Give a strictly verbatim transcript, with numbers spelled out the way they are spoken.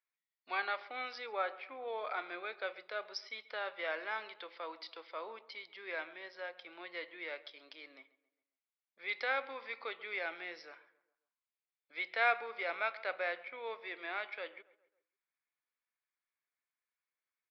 Mwanafunzi wa chuo ameweka vitabu sita vya rangi tofauti tofauti juu ya meza, kimoja juu ya kingine. Vitabu viko juu ya meza. Vitabu vya maktaba ya chuo vimeachwa juu.